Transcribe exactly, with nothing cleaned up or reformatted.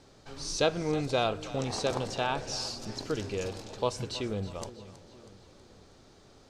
Seven wounds out of twenty-seven attacks. It's pretty good, plus the two invuln.